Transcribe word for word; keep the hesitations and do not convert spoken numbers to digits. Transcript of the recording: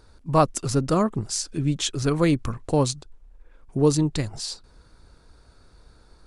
but the darkness which the vapor caused was intense.